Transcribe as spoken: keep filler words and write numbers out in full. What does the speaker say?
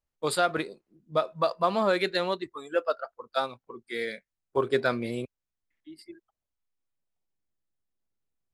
O sea, pri- va- va- vamos a ver qué tenemos disponible para transportarnos, porque, porque también es difícil.